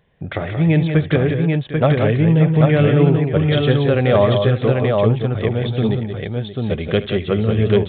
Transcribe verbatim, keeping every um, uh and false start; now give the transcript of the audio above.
driving inspector నా driving నైపుణ్యాలను పరీక్ష చేస్తారని ఆలోచిస్తారని ఆలోచన భయమేస్తుంది భయమేస్తుంది సరిగ్గా చేయగలనో లేదో